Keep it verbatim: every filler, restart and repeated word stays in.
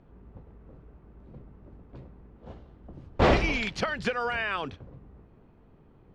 He turns it around.